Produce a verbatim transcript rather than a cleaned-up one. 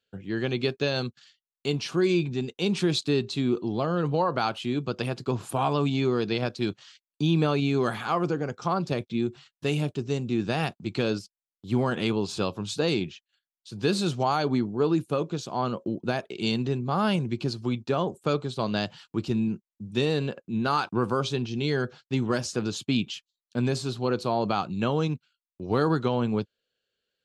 You're going to get them intrigued and interested to learn more about you, but they have to go follow you, or they have to email you, or however they're going to contact you. They have to then do that because you weren't able to sell from stage. So this is why we really focus on that end in mind, because if we don't focus on that, we can then not reverse engineer the rest of the speech. And this is what it's all about, knowing where we're going with